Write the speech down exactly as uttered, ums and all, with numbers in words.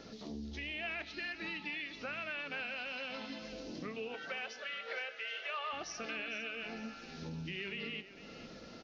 Příješně vidíš zelené, luk pestrý květy jasné, i